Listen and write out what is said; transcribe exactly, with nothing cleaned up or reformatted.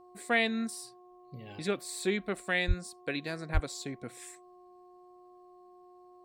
friends. Yeah. He's got super friends, but he doesn't have a super... F-